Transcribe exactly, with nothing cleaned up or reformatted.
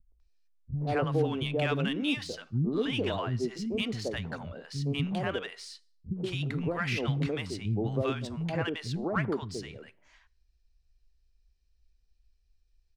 California Governor Newsom legalizes interstate commerce in cannabis. Key congressional committee will vote on cannabis record sealing.